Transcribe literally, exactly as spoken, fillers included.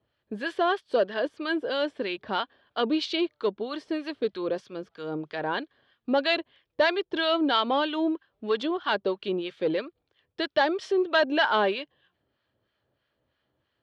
زٕ ساس ژۄدہَس منٛز ٲس ریکھا ابھیشیک کپوٗر سنٛز فتورس منٛز کٲم کران مگر تٔمۍ ترٲو نامعلوم وجوٗہاتو کِنۍ یہِ فلم تہٕ تٔمۍ سٕنٛدِ بدلہٕ آیہِ۔